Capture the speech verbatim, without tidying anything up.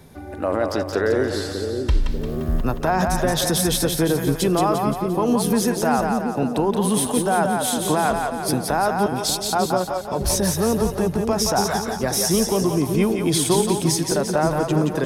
noventa e três. Na tarde desta sexta-feira vinte e nove, vamos visitá-lo com todos os cuidados, claro, sentado, estava observando o tempo passar. E assim, quando me viu e soube que se tratava de uma entrevista,